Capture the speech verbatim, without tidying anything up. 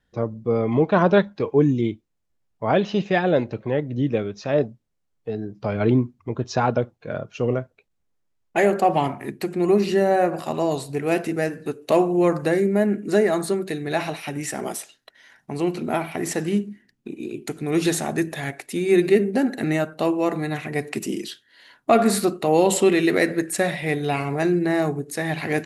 طب ممكن حضرتك تقول لي، وهل في فعلا تقنيات جديدة بتساعد الطيارين، ممكن تساعدك آه، في شغلك؟ ايوه طبعا، التكنولوجيا خلاص دلوقتي بقت بتتطور دايما زي انظمه الملاحه الحديثه مثلا. انظمه الملاحه الحديثه دي التكنولوجيا ساعدتها كتير جدا ان هي تطور منها حاجات كتير. واجهزه التواصل اللي بقت بتسهل عملنا وبتسهل حاجات